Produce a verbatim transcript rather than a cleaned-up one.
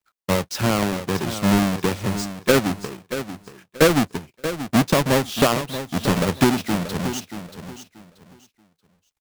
a town that is new, that has everything, everything, everything. We talk about shops, we talk about dentistry, we talk about